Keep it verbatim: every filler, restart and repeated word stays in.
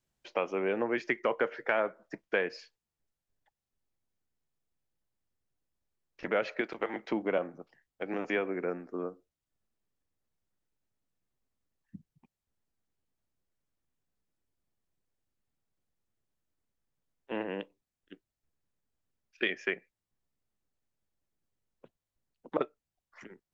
Estás a ver? Eu não vejo TikTok a ficar tipo dez. Tipo, eu acho que o YouTube é muito grande. É demasiado grande. Uhum. Sim, sim. Mas,